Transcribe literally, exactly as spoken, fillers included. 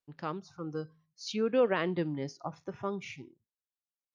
comes from the pseudo-randomness of the function.